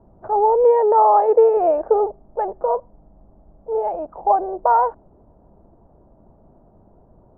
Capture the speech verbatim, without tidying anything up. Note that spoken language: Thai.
คำว่าเมียน้อยดิคือมันก็เมียอีกคนปะ